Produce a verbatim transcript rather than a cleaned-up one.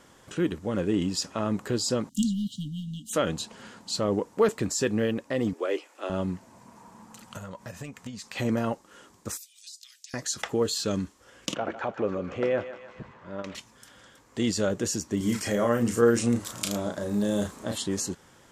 included one of these um, because um, these are actually really neat phones, so worth considering anyway. Um, um, I think these came out before the StarTAC, of course. Um, got a couple of them here. Um, these uh, this is the U K orange version, uh, and uh, actually this is